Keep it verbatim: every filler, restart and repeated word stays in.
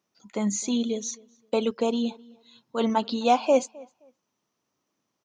utensilios, peluquería o el maquillaje